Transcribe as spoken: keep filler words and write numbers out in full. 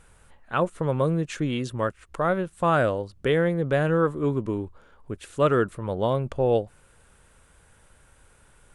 Out from among the trees marched private files bearing the banner of Oogaboo, which fluttered from a long pole.